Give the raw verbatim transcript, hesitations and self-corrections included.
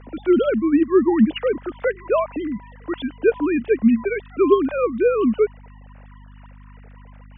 Soon I believe we're going to try to perfect docking, which is definitely a technique that I still don't have down, but